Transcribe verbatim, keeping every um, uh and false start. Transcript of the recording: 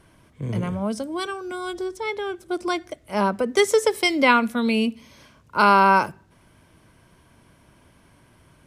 Mm-hmm. And I'm always like, well, I don't know. I don't, but like, uh, but this is a fin down for me. Uh,